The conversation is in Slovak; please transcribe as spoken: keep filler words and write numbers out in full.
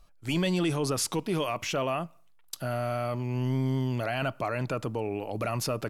Vymenili ho za Scottyho Upshala, Um, Ryana Parenta, to bol obranca, tak